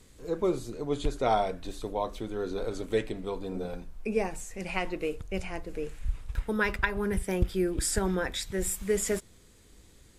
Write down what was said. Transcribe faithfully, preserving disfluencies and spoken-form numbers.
It was it was just odd just to walk through there as a, as a vacant building then. Yes, it had to be. It had to be. Well, Mike, I want to thank you so much. This this has